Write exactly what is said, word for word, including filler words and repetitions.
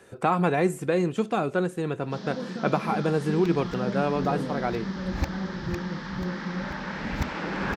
بتاع احمد عز باين، شفته على روتانا السينما. طب ما ت- ابقى ابقى نزلهولي برضه، انا ده برضه عايز اتفرج عليه.